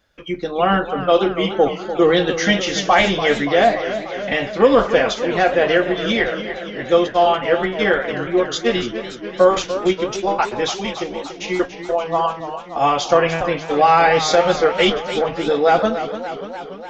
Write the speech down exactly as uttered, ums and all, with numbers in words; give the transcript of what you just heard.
You can learn from other people who are in the trenches fighting every day. And Thriller Fest, we have that every year. It goes on every year in New York City, first week of July. This week it was going on, uh, starting I think July seventh or eighth, going to the eleventh.